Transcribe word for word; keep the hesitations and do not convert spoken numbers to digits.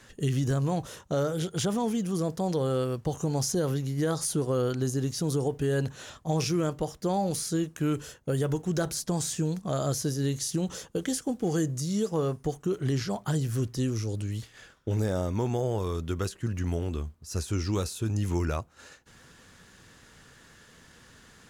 Évidemment. Euh, j'avais envie de vous entendre, euh, pour commencer, Hervé Guiggard, sur euh, les élections européennes. Enjeu important, on sait qu'il euh, y a beaucoup d'abstention à, à ces élections. Euh, qu'est-ce qu'on pourrait dire euh, pour que les gens aillent voter aujourd'hui ? On est à un moment euh, de bascule du monde. Ça se joue à ce niveau-là.